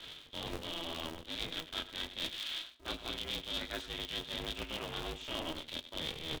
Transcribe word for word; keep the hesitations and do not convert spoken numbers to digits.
molto utile per fare anche l'apprendimento delle case dirigenti del Mezzogiorno, ma non solo, perché poi